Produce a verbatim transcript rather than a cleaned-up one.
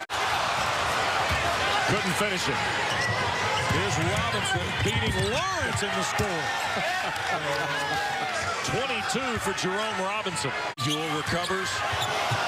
Couldn't finish it. Here's Robinson beating Lawrence in the score. twenty-two for Jerome Robinson. Jewell recovers.